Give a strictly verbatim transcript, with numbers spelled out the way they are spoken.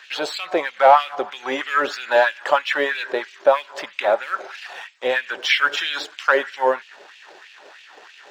There's just something about the believers in that country that they felt together, and the churches prayed for.